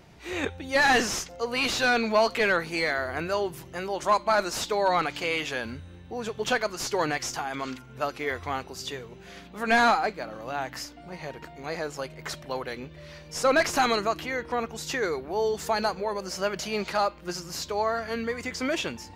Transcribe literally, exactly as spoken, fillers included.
But yes, Alicia and Welkin are here, and they'll and they'll drop by the store on occasion. We'll we'll check out the store next time on Valkyria Chronicles two. But for now, I gotta relax. My head my head's like exploding. So next time on Valkyria Chronicles two, we'll find out more about the seventeen Cup, visit the store, and maybe take some missions.